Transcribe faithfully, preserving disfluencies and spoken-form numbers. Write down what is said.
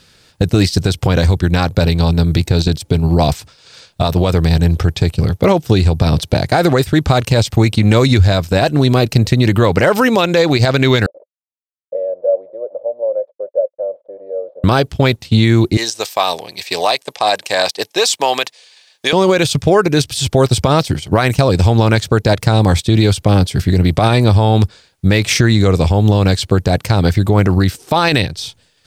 At least at this point, I hope you're not betting on them because it's been rough. Uh, the weatherman in particular, but hopefully he'll bounce back. Either way, three podcasts per week. You know you have that, and we might continue to grow. But every Monday, we have a new interview. And uh, we do it in the home loan expert dot com studios. And my point to you is the following. If you like the podcast, at this moment, the only way to support it is to support the sponsors. Ryan Kelly, the home loan expert dot com, our studio sponsor. If you're going to be buying a home, make sure you go to the home loan expert dot com. If you're going to refinance,